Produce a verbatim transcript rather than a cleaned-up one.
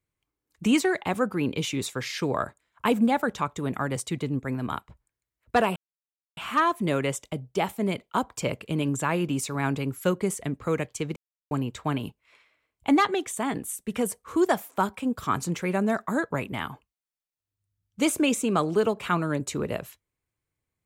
These are evergreen issues for sure. I've never talked to an artist who didn't bring them up. But I have noticed a definite uptick in anxiety surrounding focus and productivity in twenty twenty. And that makes sense, because who the fuck can concentrate on their art right now? This may seem a little counterintuitive.